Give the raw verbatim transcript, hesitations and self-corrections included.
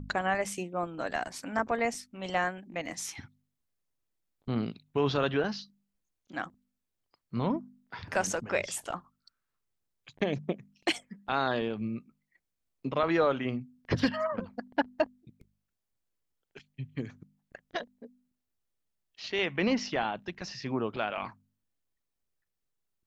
Canales y góndolas. Nápoles, Milán, Venecia. Mm, ¿Puedo usar ayudas? No. ¿No? Ah, bueno, Cosa Venecia. questo. Ah, em, ravioli. Bueno. Che, Venecia, estoy casi seguro, claro.